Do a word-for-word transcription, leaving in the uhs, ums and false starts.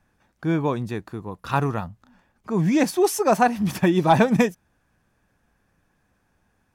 그거 이제 그거 가루랑 그 위에 소스가 살입니다. 이 마요네즈